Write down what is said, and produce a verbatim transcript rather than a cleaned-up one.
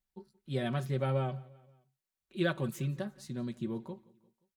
y además llevaba, iba con cinta, si no me equivoco.